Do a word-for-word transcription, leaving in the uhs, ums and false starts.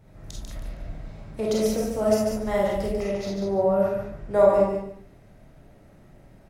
It is the first American written war novel.